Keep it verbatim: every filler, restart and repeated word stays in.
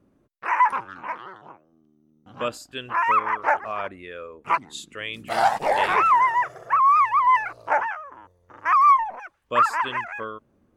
Bustin' Fur Audio, Stranger Danger. Bustin' Fur